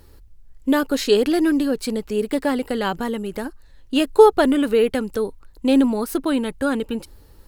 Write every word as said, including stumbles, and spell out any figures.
నాకు షేర్ల నుండి వచ్చిన దీర్ఘకాలిక లాభాల మీద ఎక్కువ పన్నులు వేయటంతో నేను మోసపోయినట్టు అనిపించింది.